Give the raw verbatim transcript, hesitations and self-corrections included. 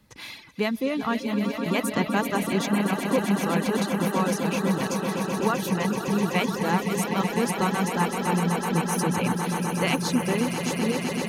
Wir empfehlen euch nämlich jetzt etwas, das ihr schnell noch gucken solltet, bevor es verschwindet. Watchmen, die Wächter, ist noch bis Donnerstag bei Netflix zu sehen. Der Actionfilm spielt